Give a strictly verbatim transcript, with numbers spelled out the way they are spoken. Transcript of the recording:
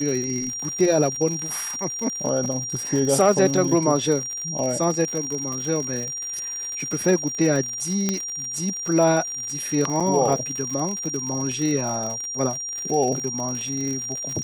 et goûter à la bonne bouffe. Ouais, donc tout ce qui est sans être un gros mangeur. Ouais. Sans être un gros mangeur, mais je préfère goûter à dix, dix plats différents wow. rapidement que de manger à, voilà, wow. que de manger beaucoup.